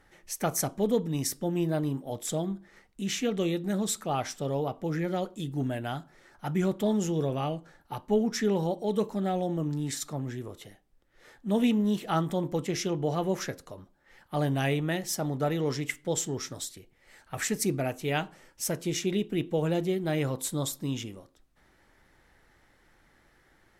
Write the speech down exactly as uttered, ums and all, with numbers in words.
Stať sa podobný spomínaným otcom, išiel do jedného z kláštorov a požiadal igumena, aby ho tonzúroval a poučil ho o dokonalom mníšskom živote. Nový mních Anton potešil Boha vo všetkom, ale najmä sa mu darilo žiť v poslušnosti a všetci bratia sa tešili pri pohľade na jeho cnostný život.